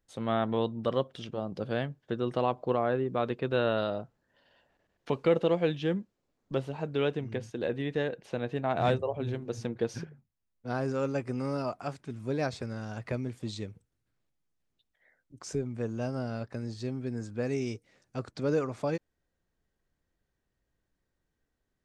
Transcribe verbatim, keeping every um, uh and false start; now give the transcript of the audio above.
بس ما ما اتدربتش بقى، انت فاهم، فضلت العب كوره عادي. بعد كده فكرت اروح الجيم، بس لحد دلوقتي مم. مكسل. اديلي تا- سنتين ع- عايز اروح الجيم بس مكسل. انا عايز اقول لك ان انا وقفت الفولي عشان اكمل في الجيم. اقسم بالله انا كان الجيم بالنسبه لي، انا كنت بادئ رفيع.